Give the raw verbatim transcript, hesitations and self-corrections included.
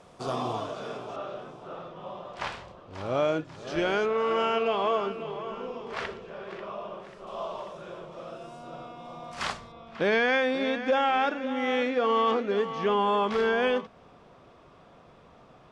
ای در میان جام